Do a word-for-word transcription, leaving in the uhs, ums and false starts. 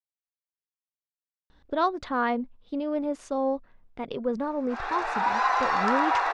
But all the time, he knew in his soul that it was not only possible, but really